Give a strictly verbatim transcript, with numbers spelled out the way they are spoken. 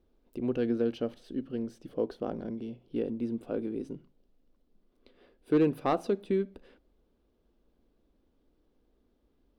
Die Muttergesellschaft ist übrigens die Volkswagen A G, hier in diesem Fall gewesen. Für den Fahrzeugtyp